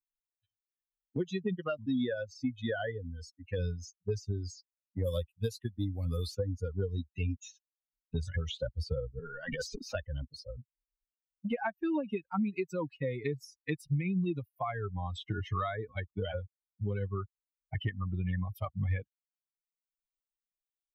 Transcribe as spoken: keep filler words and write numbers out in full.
What do you think about the uh, C G I in this? Because this is, you know, like this could be one of those things that really dates this right. first episode, or I guess the second episode. Yeah, I feel like it. I mean, it's okay. It's it's mainly the fire monsters, right? Like the right. whatever. I can't remember the name off the top of my head.